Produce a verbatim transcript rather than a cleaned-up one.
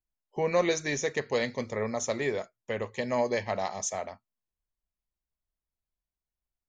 Juno les dice que puede encontrar una salida, pero que no dejará a Sara.